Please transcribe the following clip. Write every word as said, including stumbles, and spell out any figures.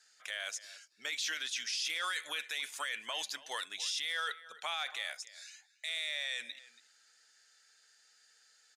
Make sure that you share it with a friend. Most importantly, share the podcast. And